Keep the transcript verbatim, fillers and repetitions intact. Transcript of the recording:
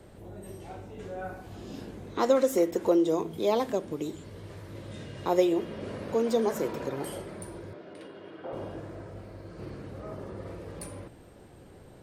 அதோடு சேர்த்து கொஞ்சம் ஏலக்காய் பொடி, அதையும் கொஞ்சமாக சேர்த்துக்கிறோம்.